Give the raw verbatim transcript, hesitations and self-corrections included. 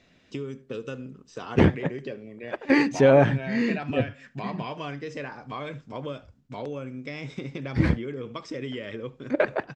chưa tự tin, sợ đang đi nửa chừng bỏ Chưa. cái đam mê, bỏ bỏ bên cái xe đạp, bỏ bỏ bên bỏ quên cái đam mê giữa đường, bắt xe đi về luôn.